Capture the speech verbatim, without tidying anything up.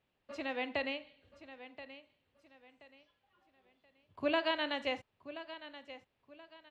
వచ్చిన వెంటనే వచ్చిన వెంటనే వచ్చిన వెంటనే వచ్చిన వెంటనే కులగణన చేస్తా కులగణన చేస్తా కులగణన